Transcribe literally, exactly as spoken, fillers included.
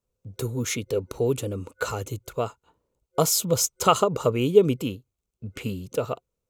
दूषितभोजनं खादित्वा अस्वस्थः भवेयमिति भीतः।